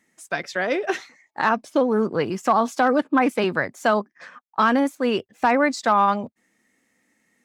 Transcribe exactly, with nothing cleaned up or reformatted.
aspects, right? Absolutely. So I'll start with my favorite. So honestly, Thyroid Strong